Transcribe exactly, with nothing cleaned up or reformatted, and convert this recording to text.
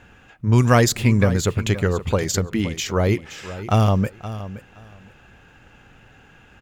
Moonrise Kingdom Moonrise is a particular Kingdom is a place, particular a beach, place, right? A beach, right? Um, um,